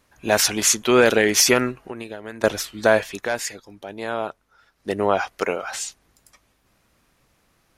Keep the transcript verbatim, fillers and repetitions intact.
La solicitud de revisión únicamente resultaba eficaz si acompañaba de nuevas pruebas.